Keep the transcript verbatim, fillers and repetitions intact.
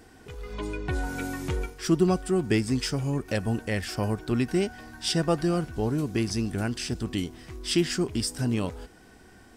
শুধুমাত্র বেইজিং শহর এবং এর শহরতলিতে সেবা দেওয়ার পরেও বেইজিং গ্র্যান্ড সেতুটি শীর্ষস্থানীয়